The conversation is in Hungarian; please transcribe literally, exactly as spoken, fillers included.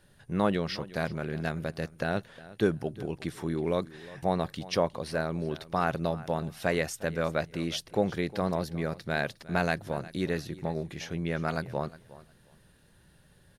Nagyon sok termelő nem vetett el, több okból kifolyólag. Van, aki csak az elmúlt pár napban fejezte be a vetést, konkrétan az miatt, mert meleg van, érezzük magunk is, hogy milyen meleg van.